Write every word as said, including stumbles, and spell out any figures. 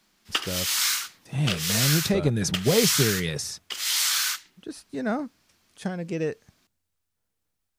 stuff. Dang, man, you're taking but, this way serious. Just, you know, trying to get it